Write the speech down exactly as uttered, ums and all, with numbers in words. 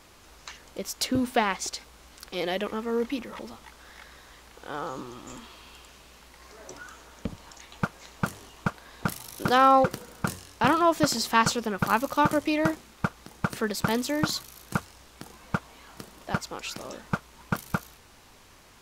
It's too fast. And I don't have a repeater. Hold on. Um, now, I don't know if this is faster than a five o'clock repeater for dispensers. That's much slower.